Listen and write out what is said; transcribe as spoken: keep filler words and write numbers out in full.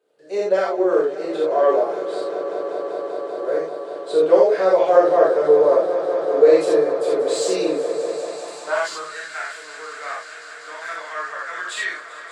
in that word into our lives. All right? So don't have a hard heart, number one. The way to, to receive maximum impact from the Word of God. Don't have a hard heart. Number two,